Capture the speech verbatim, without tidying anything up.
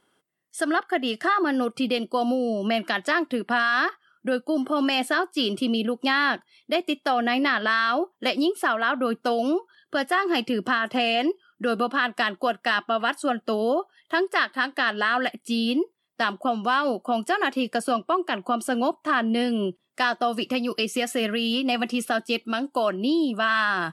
สำหรับคดีฆ่ามนุษย์ที่เด่นกว่าหมู่แม่นการจ้างถือผ้าโดยกลุ่มพ่อแม่ชาวจีนที่มีลูกยากได้ติดต่อนายหน้าลาวและหญิงสาวลาวโดยตรงเพื่อจ้างให้ถือผ้าแทนโดยบ่ผ่านการกวดกาประวัติส่วนตัวทั้งจากทางการลาวและจีนตามความเว้าของเจ้าหน้าที่กระทรวงป้องกันความสงบท่านหนึ่งกล่าวต่อวิทยุเอเชียเสรีในวันที่ยี่สิบเจ็ดมังกรนี้ว่า